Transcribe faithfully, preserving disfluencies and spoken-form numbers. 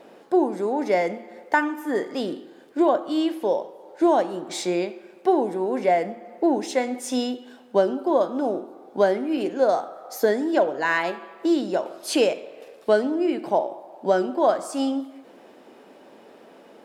不如人，当自砺。若衣服，若饮食，不如人，勿生戚。闻过怒，闻欲乐，损有来，益有却。闻欲恐，闻过心。